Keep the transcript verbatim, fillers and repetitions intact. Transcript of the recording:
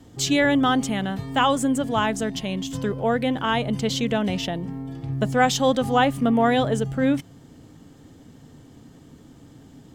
Here in Montana, thousands of lives are changed through organ, eye, and tissue donation. The Threshold of Life Memorial is approved